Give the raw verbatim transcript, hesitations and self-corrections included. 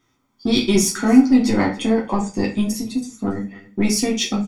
He is currently director of the Institute for Research of